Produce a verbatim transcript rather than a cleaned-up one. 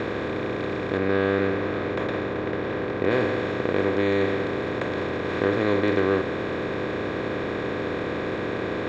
And then, yeah, it'll be, everything will be the route.